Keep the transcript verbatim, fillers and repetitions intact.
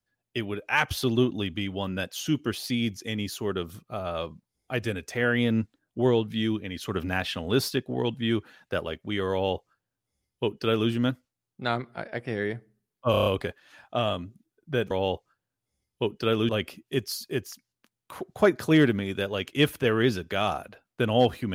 it would absolutely be one that supersedes any sort of uh, identitarian worldview, any sort of nationalistic worldview that like we are all. Oh, did I lose you, man? No, I'm, I, I can hear you. Oh, okay. Um, that we're all. Oh, did I lose? Like it's it's qu- quite clear to me that like if there is a God, then all humanity